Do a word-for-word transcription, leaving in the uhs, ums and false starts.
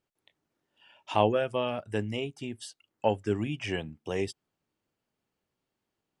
However, the natives of the region placed